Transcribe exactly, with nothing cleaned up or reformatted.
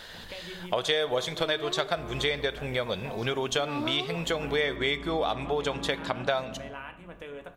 어제 워싱턴에 도착한 문재인 대통령은 오늘 오전 미 행정부의 외교 안보 정책 담당